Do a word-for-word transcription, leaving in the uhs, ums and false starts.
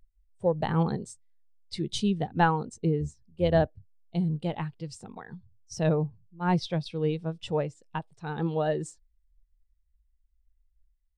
for balance, to achieve that balance, is get up and get active somewhere. So my stress relief of choice at the time was